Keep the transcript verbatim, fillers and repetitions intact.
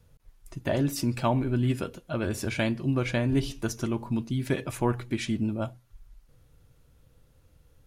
Details sind kaum überliefert, aber es erscheint unwahrscheinlich, dass der Lokomotive Erfolg beschieden war.